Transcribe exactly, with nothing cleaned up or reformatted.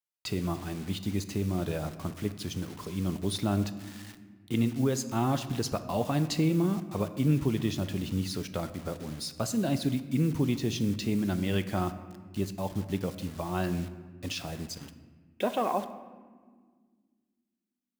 Thema, ein wichtiges Thema, der Konflikt zwischen der Ukraine und Russland. In den U S A spielt das zwar auch ein Thema, aber innenpolitisch natürlich nicht so stark wie bei uns. Was sind eigentlich so die innenpolitischen Themen in Amerika, die jetzt auch mit Blick auf die Wahlen entscheidend sind? Doch, doch, auch